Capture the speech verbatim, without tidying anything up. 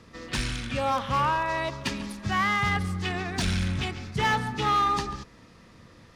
Your heart beats faster, it just won't